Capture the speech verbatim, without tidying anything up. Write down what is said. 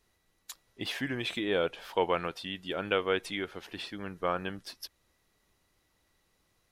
Ich fühle mich geehrt, Frau Banotti, die anderweitige Verpflichtungen wahrnimmt,